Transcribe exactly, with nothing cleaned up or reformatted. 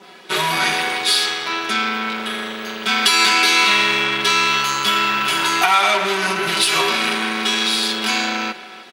I will rejoice.